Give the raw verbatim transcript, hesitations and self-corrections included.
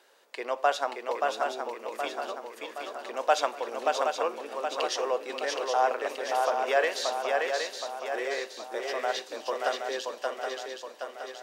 que no pasan, que no pasan, que no pasan, que no pasan por no pasan sol, y que solo tienden a relaciones familiares, familiares de personas importantes, importantes, importantes.